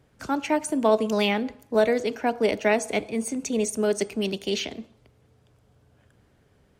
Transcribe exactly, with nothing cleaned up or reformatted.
Contracts involving land, letters incorrectly addressed, and instantaneous modes of communication.